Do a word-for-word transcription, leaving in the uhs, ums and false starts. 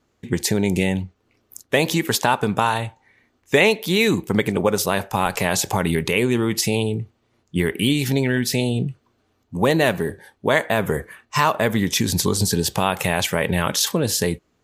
for tuning in. Thank you for stopping by. Thank you for making the What is Life podcast a part of your daily routine, your evening routine, whenever, wherever, however you're choosing to listen to this podcast right now. I just want to say